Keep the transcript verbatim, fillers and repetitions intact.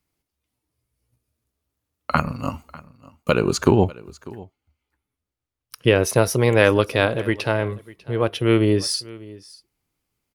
I don't know. I don't know. But it was cool. But it was cool. Yeah, it's not something that I look at every time we watch movies.